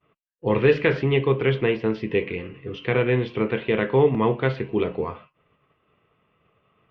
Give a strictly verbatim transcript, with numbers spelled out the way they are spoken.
Ordezka ezineko tresna izan zitekeen, euskararen estrategiarako mauka sekulakoa.